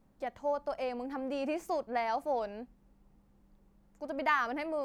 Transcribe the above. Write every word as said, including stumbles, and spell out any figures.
อย่าโทษตัวเองมึงทำดีที่สุดแล้วฝนกูจะไปด่ามันให้มึง